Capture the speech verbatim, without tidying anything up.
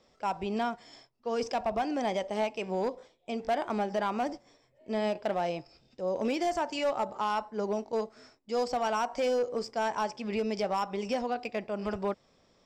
काबीना को इसका पाबंद बनाया जाता है कि वो इन पर अमल दरामद करवाएं। तो उम्मीद है साथियों अब आप लोगों को जो सवालात थे उसका आज की वीडियो में जवाब मिल गया होगा कि कैंटोनमेंट बोर्ड